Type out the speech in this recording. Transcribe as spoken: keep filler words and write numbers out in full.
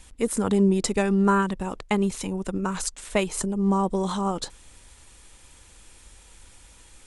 It's not in me to go mad about anything with a masked face and a marble heart.